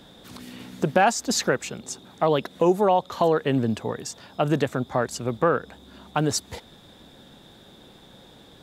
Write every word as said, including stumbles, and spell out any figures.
The best descriptions are like overall color inventories of the different parts of a bird. On this